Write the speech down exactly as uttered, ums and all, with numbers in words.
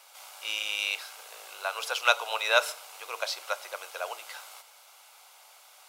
y la nuestra es una comunidad, yo creo casi prácticamente la única.